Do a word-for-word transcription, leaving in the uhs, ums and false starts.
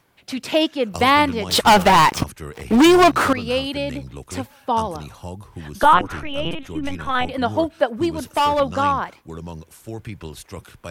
to take advantage of that. We were created to follow. God created humankind in the hope that we would follow God.